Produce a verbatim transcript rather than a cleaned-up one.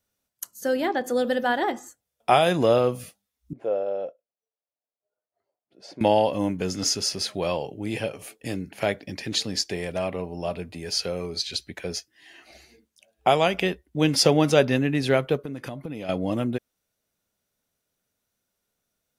So yeah, that's a little bit about us. I love the small owned businesses as well. We have, in fact, intentionally stayed out of a lot of D S Os just because I like it when someone's identity is wrapped up in the company. I want them to